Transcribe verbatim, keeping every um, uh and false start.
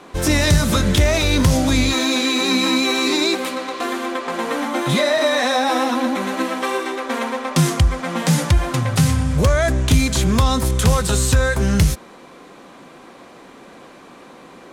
Game a week, yeah. Work each month towards a certain